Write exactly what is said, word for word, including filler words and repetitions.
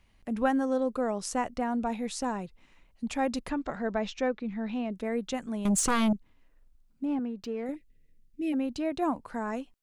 And when the little girl sat down by her side and tried to comfort her by stroking her hand very gently and saying, "Mammy dear, Mammy dear, don't cry,"